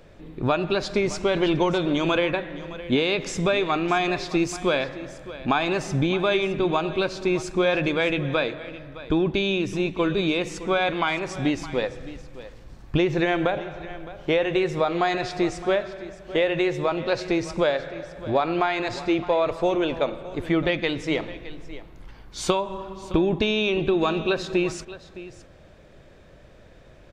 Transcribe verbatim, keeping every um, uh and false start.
one plus t square will go to the numerator. Ax by one minus t square minus by into one plus t square divided by two t is equal to a square minus b square. Please remember, here it is one minus t square, here it is one plus t square, one minus t power four will come if you take L C M. So, two t into one plus t square